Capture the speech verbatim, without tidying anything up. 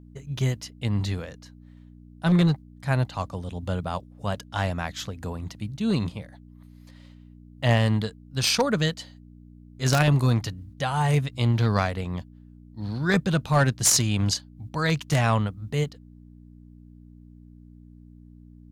get into it, I'm going to kind of talk a little bit about what I am actually going to be doing here. And the short of it is I am going to dive into writing, rip it apart at the seams, break down bit